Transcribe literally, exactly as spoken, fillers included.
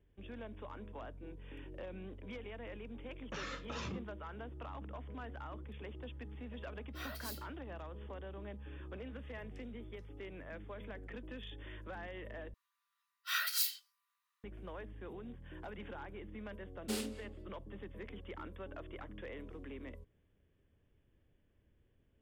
Schülern zu antworten. Ähm, wir Lehrer erleben täglich, dass jedes Kind was anderes braucht, oftmals auch geschlechterspezifisch, aber da gibt es noch ganz andere Herausforderungen. Und insofern finde ich jetzt den äh, Vorschlag kritisch, weil äh, nichts Neues für uns, aber die Frage ist, wie man das dann umsetzt und ob das jetzt wirklich die Antwort auf die aktuellen Probleme ist.